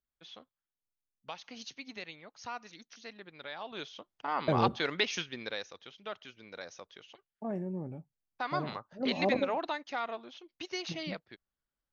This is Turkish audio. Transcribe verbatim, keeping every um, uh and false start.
alıyorsun. Başka hiçbir giderin yok. Sadece üç yüz elli bin liraya alıyorsun. Tamam mı? Evet. Atıyorum beş yüz bin liraya satıyorsun. dört yüz bin liraya satıyorsun. Aynen öyle. Tamam Yani mı? ama elli bin lira araba oradan kâr alıyorsun. Bir de şey yapıyor.